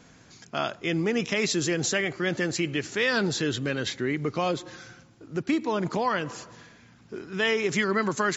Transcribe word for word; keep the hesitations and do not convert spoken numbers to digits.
Uh, in many cases in Second Corinthians, he defends his ministry because the people in Corinth, they, if you remember First